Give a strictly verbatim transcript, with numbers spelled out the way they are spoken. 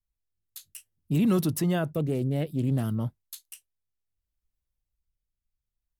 iri na otu tinye atọ ga-enye iri na anọ.